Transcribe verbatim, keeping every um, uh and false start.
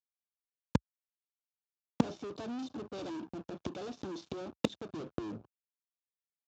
La ciutat més propera per practicar l'ascensió és Copiapó.